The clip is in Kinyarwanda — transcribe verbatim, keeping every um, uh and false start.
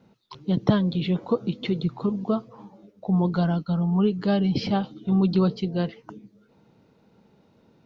yatangije ko icyo gikorwa ku mugaragaro muri Gare nshya y'Umujyi wa Kigali